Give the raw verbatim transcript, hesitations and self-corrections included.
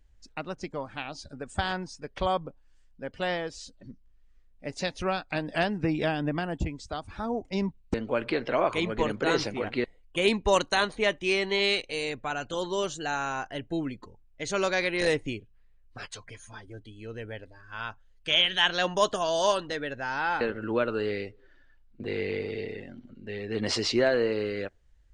Atletico has, the fans, the club, the players, et cetera, and and the uh, and the managing staff. How en cualquier trabajo, en cualquier empresa, en cualquier. ¿Qué importancia tiene eh, para todos la, el público? Eso es lo que ha querido decir. Macho, qué fallo, tío, de verdad. ¿Qué es darle un botón, de verdad? El lugar de, de, de, de necesidad de